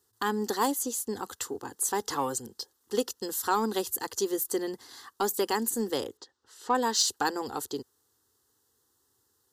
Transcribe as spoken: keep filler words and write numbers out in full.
Am dreißigsten Oktober zweitausend blickten Frauenrechtsaktivistinnen aus der ganzen Welt voller Spannung auf den